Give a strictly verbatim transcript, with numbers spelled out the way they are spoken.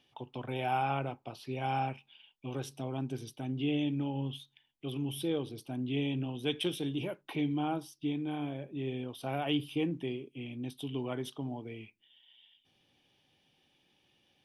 cotorrear, a pasear, los restaurantes están llenos, los museos están llenos. De hecho, es el día que más llena, eh, o sea, hay gente en estos lugares como de